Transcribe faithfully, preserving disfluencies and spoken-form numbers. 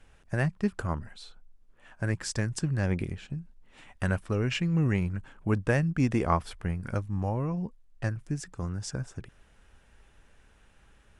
An active commerce, an extensive navigation, and a flourishing marine would then be the offspring of moral and physical necessity.